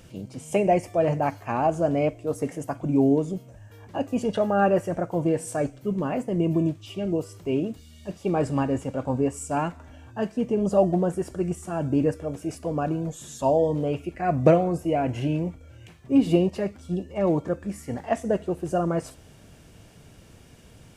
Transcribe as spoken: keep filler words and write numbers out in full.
gente, sem dar spoiler da casa, né, porque eu sei que você está curioso. Aqui, gente, é uma áreazinha pra conversar e tudo mais, né, bem bonitinha, gostei. Aqui mais uma áreazinha pra conversar. Aqui temos algumas espreguiçadeiras para vocês tomarem um sol, né, e ficar bronzeadinho. E, gente, aqui é outra piscina. Essa daqui eu fiz ela mais